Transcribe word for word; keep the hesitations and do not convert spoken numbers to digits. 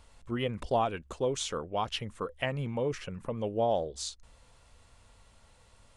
Brienne plodded closer, watching for any motion from the walls.